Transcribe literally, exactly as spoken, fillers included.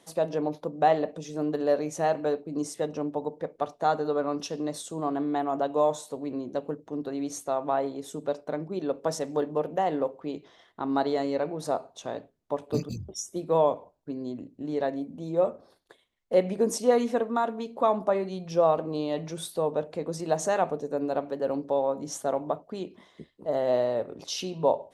spiagge molto belle, poi ci sono delle riserve, quindi spiagge un poco più appartate dove non c'è nessuno nemmeno ad agosto, quindi da quel punto di vista vai super tranquillo. Poi se vuoi il bordello qui a Maria di Ragusa, cioè porto turistico, quindi l'ira di Dio. E vi consiglio di fermarvi qua un paio di giorni, è giusto perché così la sera potete andare a vedere un po' di sta roba qui. Eh, il cibo